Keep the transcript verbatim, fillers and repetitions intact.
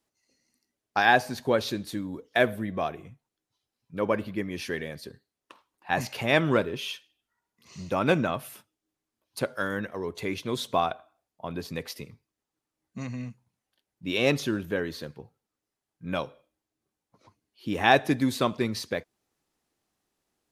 I asked this question to everybody. Nobody could give me a straight answer. Has Cam Reddish done enough to earn a rotational spot on this Knicks team? Mm-hmm. The answer is very simple. No. He had to do something spectacular.